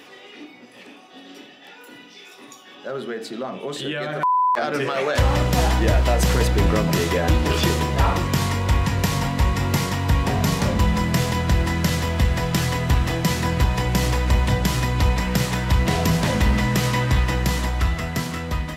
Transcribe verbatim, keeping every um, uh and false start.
That was way too long. Also, yeah, get the f out of my way. Yeah, that's Chris being grumpy again.